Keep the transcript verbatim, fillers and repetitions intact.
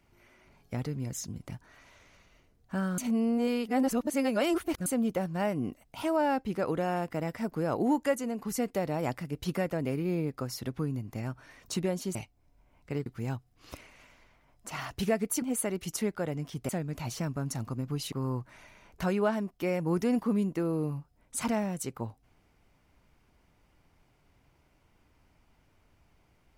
여름이었습니다. 아, 잔디가 나서 생각이 어이구 뺐습니다만 해와 비가 오락가락하고요. 오후까지는 곳에 따라 약하게 비가 더 내릴 것으로 보이는데요. 주변 시세 그리고요. 자, 비가 그친 햇살이 비출 거라는 기대 삶을 다시 한번 점검해 보시고 더위와 함께 모든 고민도 사라지고